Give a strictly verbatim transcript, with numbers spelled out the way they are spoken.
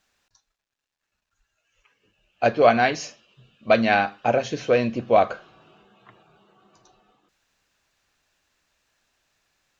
Altua naiz, baina arrazoi zuen tipoak.